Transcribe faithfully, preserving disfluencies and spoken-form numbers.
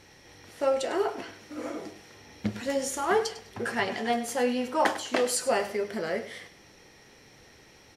Fold it up, put it aside. Okay, and then so you've got your square for your pillow.